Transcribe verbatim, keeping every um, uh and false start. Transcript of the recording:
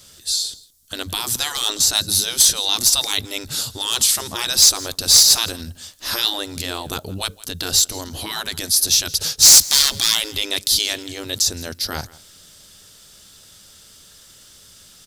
And above thereon sat Zeus, who loves the lightning, launched from Ida's summit a sudden, howling gale that whipped the dust storm hard against the ships, spellbinding Achaean units in their track.